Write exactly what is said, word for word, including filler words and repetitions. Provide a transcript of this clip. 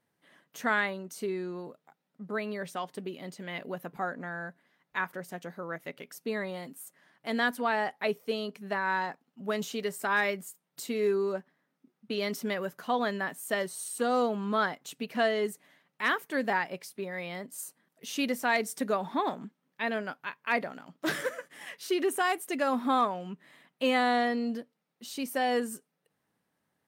trying to bring yourself to be intimate with a partner after such a horrific experience. And that's why I think that when she decides to be intimate with Cullen, that says so much, because after that experience, she decides to go home. I don't know. I, I don't know. She decides to go home, and she says,